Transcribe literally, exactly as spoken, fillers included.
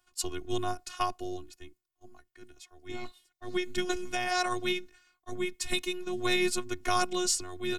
so that it will not topple. And you think, oh my goodness, are we are we doing that? Are we are we taking the ways of the godless, and are we